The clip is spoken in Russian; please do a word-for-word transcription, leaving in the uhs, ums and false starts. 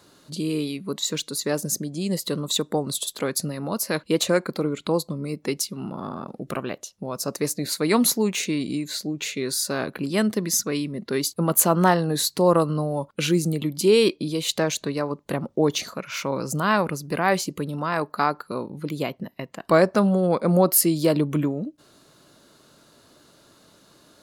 и вот все, что связано с медийностью, оно все полностью строится на эмоциях. Я человек, который виртуозно умеет этим э, управлять. Вот, соответственно, и в своем случае, и в случае с клиентами своими. То есть эмоциональную сторону жизни людей, и я считаю, что я вот прям очень хорошо знаю, разбираюсь и понимаю, как влиять на это. Поэтому эмоции я люблю.